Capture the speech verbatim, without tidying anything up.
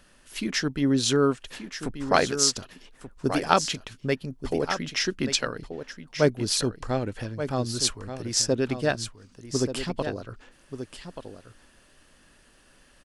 future be reserved future for be private reserved study, for with private the object study, of making poetry tributary. Poetry Wegg was so proud of having Wegg found this so word that he said it again, with a capital letter. With a capital letter.